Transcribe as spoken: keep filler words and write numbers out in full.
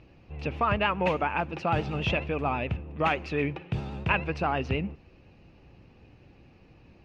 To find out more about advertising on Sheffield Live, write to advertising